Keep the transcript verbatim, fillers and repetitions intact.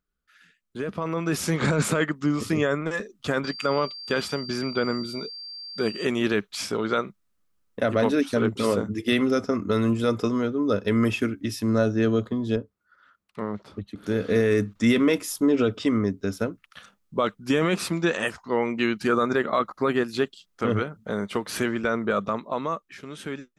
Rap anlamında istediğin kadar saygı duyulsun yani. Kendrick Lamar gerçekten bizim dönemimizin de en iyi rapçisi. O yüzden Ya hip bence de hop Kendrick rapçisi. Lamar. The Game'i zaten ben önceden tanımıyordum da en meşhur isimler diye bakınca Evet. bu çıktı. Ee, D M X mi Rakim mi desem? Bak D M X şimdi Eflon gibi ya direkt akla gelecek Heh. tabii. Yani çok sevilen bir adam ama şunu söyleyeyim.